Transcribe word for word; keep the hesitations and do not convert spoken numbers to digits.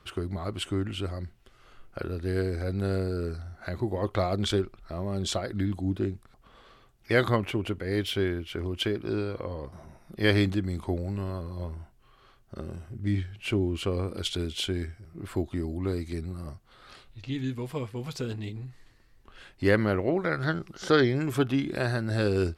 sgu ikke meget beskyttelse ham. Altså det, han, øh, han kunne godt klare den selv. Han var en sej lille gut, ikke? Jeg kom tog tilbage til, til hotellet, og jeg hentede min kone, og øh, vi tog så afsted til Fukuoka igen. Og jeg lige vide, hvorfor, hvorfor sad han inde? Jamen, Roland, han sad inde, fordi at han havde